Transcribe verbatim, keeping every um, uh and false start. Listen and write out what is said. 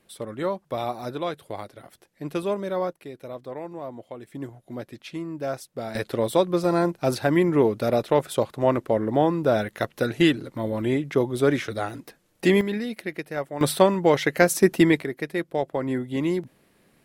استرالیا به ادلاید خواهد رفت. انتظار می رود که طرفداران و مخالفین حکومت چین دست به اعتراضات بزنند. از همین رو در اطراف ساختمان پارلمان در کپیتال هیل موانع جاگذاری شدند. تیم ملی کریکت افغانستان با شکست تیم کریکت پاپوا نیوگینی